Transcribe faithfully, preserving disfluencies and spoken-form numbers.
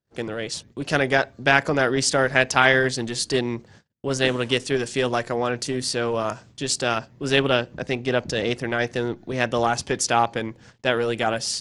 in the race. We kind of got back on that restart, had tires, and just didn't wasn't able to get through the field like I wanted to. So uh, just uh, was able to, I think, get up to eighth or ninth, and we had the last pit stop, and that really got us